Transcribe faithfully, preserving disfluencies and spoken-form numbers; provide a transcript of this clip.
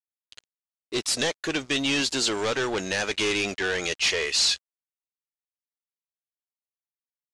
Its neck could have been used as a rudder when navigating during a chase.